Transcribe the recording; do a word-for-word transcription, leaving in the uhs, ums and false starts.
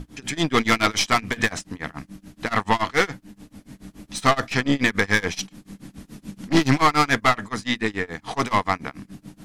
که تو این دنیا نداشتن به دست میارن. در واقع ساکنین بهشت میهمانان برگزیده خداوندن.